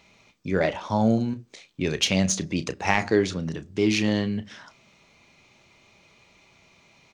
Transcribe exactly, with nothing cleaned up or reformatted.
You're at home. You have a chance to beat the Packers, win the division.